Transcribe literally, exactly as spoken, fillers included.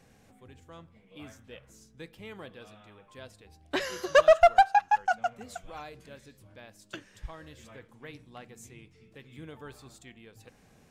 footage from is this. The camera doesn't do it justice. It's much worse in person. This ride does its best to tarnish the great legacy that Universal Studios has.